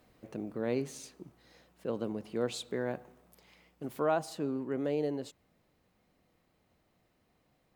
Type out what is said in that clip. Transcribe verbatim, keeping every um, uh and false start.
Grant them grace, fill them with your Spirit. And for us who remain in this